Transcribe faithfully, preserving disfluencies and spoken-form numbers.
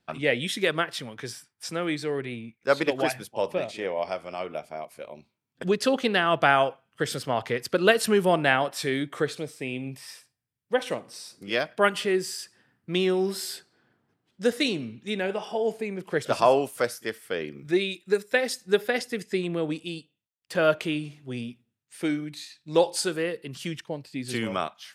Um, yeah, you should get a matching one because Snowy's already. There'll be the Christmas pod next year. I'll have an Olaf outfit on. We're talking now about Christmas markets, but let's move on now to Christmas-themed restaurants. Yeah. Brunches, meals, the theme, you know, the whole theme of Christmas. The whole festive theme. The the fest the festive theme where we eat turkey, we eat food, lots of it in huge quantities as well. Too much.